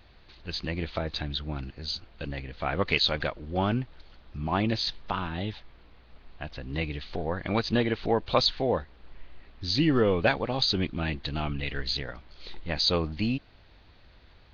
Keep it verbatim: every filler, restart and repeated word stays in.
That's negative five times one is a negative five. Okay, so I've got one minus five. That's a negative four. And what's negative four plus four? zero. That would also make my denominator zero. Yeah, so the